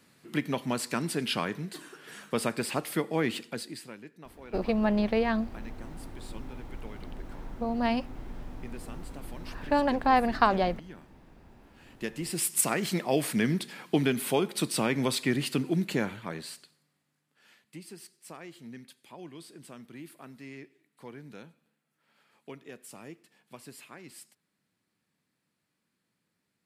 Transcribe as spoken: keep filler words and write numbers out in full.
Blick nochmals ganz entscheidend, was sagt, es hat für euch als Israeliten auf eurer Hand eine ganz besondere Bedeutung bekommen. Interessant, davon spricht der dieses Zeichen aufnimmt, um dem Volk zu zeigen, was Gericht und Umkehr heißt. Dieses Zeichen nimmt Paulus in seinem Brief an die Korinther und er zeigt, was es heißt,